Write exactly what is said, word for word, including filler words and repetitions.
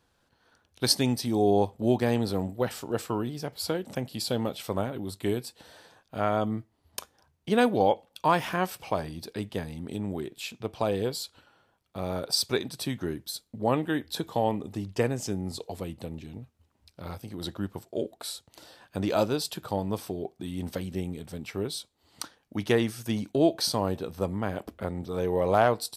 listening to your Wargamers and ref- referees episode. Thank you so much for that. It was good. Um, you know what? I have played a game in which the players uh, split into two groups. One group took on the denizens of a dungeon. Uh, I think it was a group of orcs. And the others took on the fort, the invading adventurers. We gave the orc side the map, and they were allowed